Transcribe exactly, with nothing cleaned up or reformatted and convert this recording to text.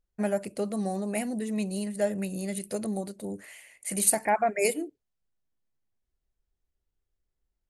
melhor que todo mundo, mesmo dos meninos, das meninas, de todo mundo, tu se destacava mesmo?